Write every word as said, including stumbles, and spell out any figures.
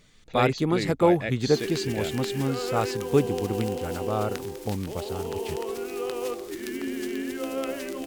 پارکہِ منٛز ہٮ۪کَو ہجرت کِس موسمَس منٛز ساسہٕ بٔدۍ وُڑوٕنۍ جاناوار بۄن وسان وٕچھِتھ۔